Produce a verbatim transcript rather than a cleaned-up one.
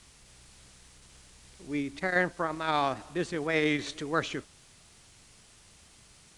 We turn from our busy ways to worship